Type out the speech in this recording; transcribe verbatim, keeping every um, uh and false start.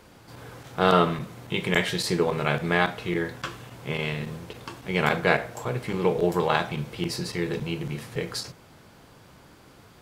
Um, you can actually see the one that I've mapped here, and again, I've got quite a few little overlapping pieces here that need to be fixed.